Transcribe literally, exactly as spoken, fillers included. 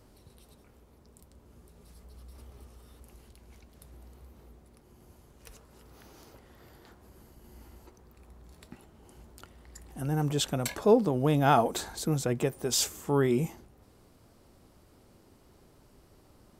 And then I'm just going to pull the wing out as soon as I get this free.